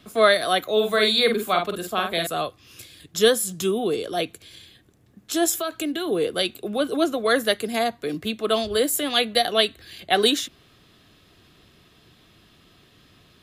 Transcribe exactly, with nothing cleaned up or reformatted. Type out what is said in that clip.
for like over a year before I put this podcast out. Just do it. Like, just fucking do it. Like, what, what's the worst that can happen? People don't listen like that. Like, at least